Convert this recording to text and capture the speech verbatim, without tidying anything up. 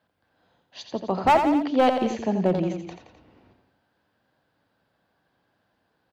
Что похабник я и скандалист.